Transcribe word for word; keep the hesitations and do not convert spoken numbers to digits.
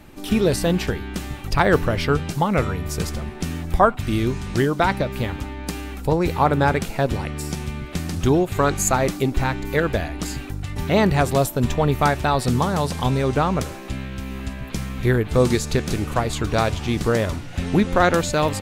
keyless entry, tire pressure monitoring system, park view rear backup camera, fully automatic headlights, dual front side impact airbags, and has less than twenty-five thousand miles on the odometer. Here at Bogus Tipton Chrysler Dodge Jeep Ram, we pride ourselves